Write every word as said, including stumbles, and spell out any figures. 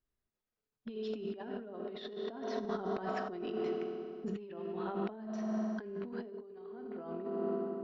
یکدیگر را به شدت محبت کنید، زیرا محبت انبوه گناهان را می